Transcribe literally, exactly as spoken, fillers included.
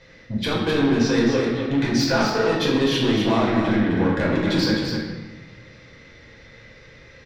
jump in and say, look, you can stop the itch initially while you're doing your workout. You can just say,